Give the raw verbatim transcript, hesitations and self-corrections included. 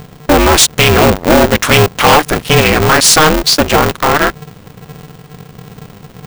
"There must be no war between Partha here, my son," said John Carter.